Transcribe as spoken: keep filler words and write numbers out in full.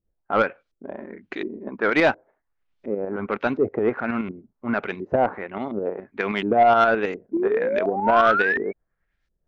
A ver, eh, que en teoría eh, lo importante es que dejan un, un aprendizaje, ¿no? De, de humildad, de, de, de bondad, de,